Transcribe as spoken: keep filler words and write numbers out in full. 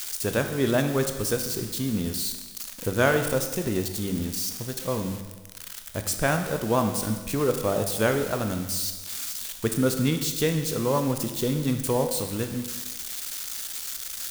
that every language possesses a genius, a very fastidious genius of its own, expand at once and purify its very elements, which must needs change along with the changing thoughts of living